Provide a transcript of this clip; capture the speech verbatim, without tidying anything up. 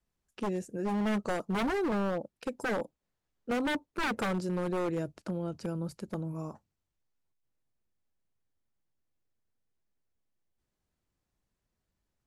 きですね。でもなんか、生も結構、生っぽい感じの料理やって友達が載せてたのが、